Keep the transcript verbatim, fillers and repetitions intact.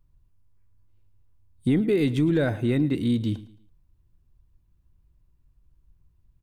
Yimɓe e juula yannde Idi.